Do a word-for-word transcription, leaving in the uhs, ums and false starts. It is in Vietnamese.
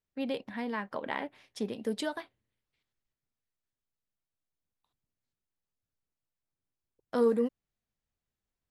quy định hay là cậu đã chỉ định từ trước ấy? Ừ đúng.